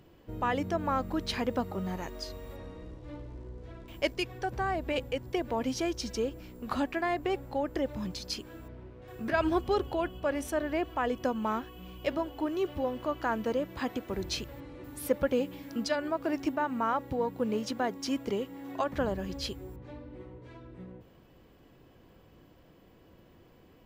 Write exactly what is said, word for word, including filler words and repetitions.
पालित माँ को छाड़वा को नाराज। ए तिक्तता एबे एते बढ़ी जाइछि जे घटना एबे कोर्ट रे पहुंची। ब्रह्मपुर कोर्ट परिसर रे पालित माँ एवं कुनी पुओं कांदरे फाटी पड़ुछि। सेपटे जन्म करिथिबा माँ पुओ को नहीं जिबा जिद रे अटल रहिछि।